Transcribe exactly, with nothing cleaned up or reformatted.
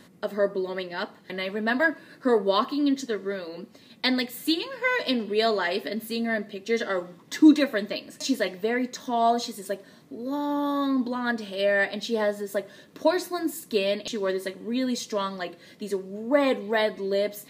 of her blowing up. And I remember her walking into the room and like seeing her in real life and seeing her in pictures are two different things. She's like very tall. She's this like long blonde hair and she has this like porcelain skin. She wore this like really strong, like these red, red lips.